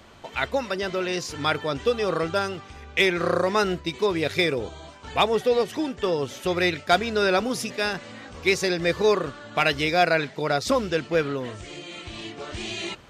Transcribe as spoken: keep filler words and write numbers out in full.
Acompañándoles Marco Antonio Roldán, el romántico viajero. Vamos todos juntos sobre el camino de la música, que es el mejor para llegar al corazón del pueblo.